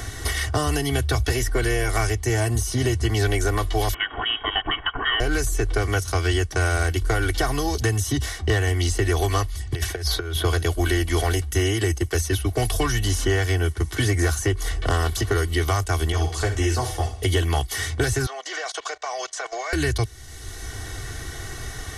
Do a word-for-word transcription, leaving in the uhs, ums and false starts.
Un animateur périscolaire arrêté à Annecy, il a été mis en examen pour un... Cet homme travaillait à l'école Carnot d'Annecy et à la M J C des Romains. Les faits se seraient déroulés durant l'été. Il a été placé sous contrôle judiciaire et ne peut plus exercer. Un psychologue va intervenir auprès des enfants également. La saison d'hiver se prépare en Haute-Savoie. Elle est en...